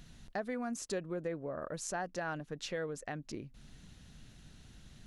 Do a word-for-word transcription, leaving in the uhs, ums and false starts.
Everyone stood where they were or sat down if a chair was empty.